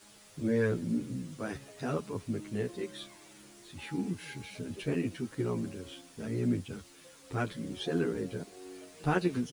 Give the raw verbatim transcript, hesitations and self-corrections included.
where by help of magnetics, it's a huge twenty-two kilometers diameter particle accelerator, particles